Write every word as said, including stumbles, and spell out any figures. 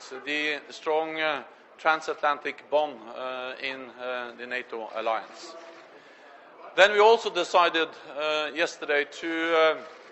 The strong uh, transatlantic bond uh, in uh, the NATO alliance. Then we also decided uh, yesterday to uh,